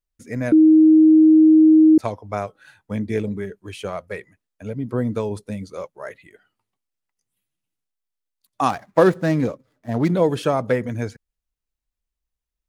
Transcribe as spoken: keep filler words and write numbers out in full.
in that talk about when dealing with Rashad Bateman. And let me bring those things up right here. All right, first thing up, and we know Rashad Bateman has